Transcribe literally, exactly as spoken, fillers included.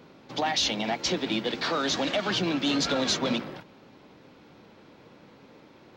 Splashing, an activity that occurs whenever human beings go in swimming.